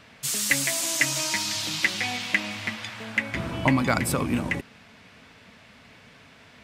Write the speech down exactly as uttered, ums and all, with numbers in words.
Oh my God, so, you know,